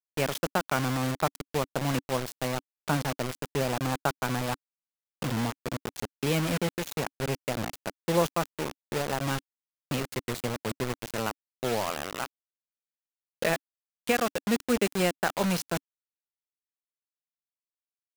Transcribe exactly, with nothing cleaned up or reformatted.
kierrosta takana, noin kaksi vuotta monipuolista ja kansainvälistä työelämää takana ja ilmoittanut pieni yritys ja yrittäjämäistä tulosvastuutyöelämää niin yksityisellä kuin julkisella puolella. Kerrot nyt kuitenkin, että omistat